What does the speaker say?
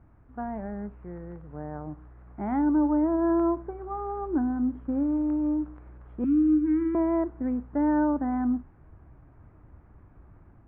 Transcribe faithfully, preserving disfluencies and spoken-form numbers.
by Ursher's well, and a wealthy woman she, she had three stout and